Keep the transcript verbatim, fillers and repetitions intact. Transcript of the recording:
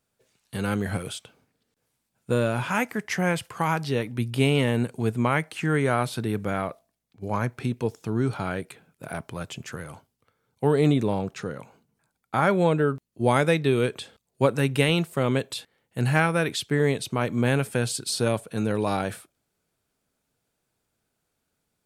and I'm your host. The Hiker Trash Project began with my curiosity about why people thru hike the Appalachian Trail or any long trail. I wondered why they do it, what they gain from it, and how that experience might manifest itself in their life.